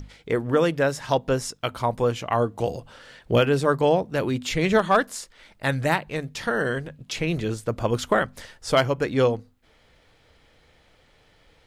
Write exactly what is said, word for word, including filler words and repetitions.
it really does help us accomplish our goal. What is our goal? That we change our hearts, and that in turn changes the public square. So I hope that you'll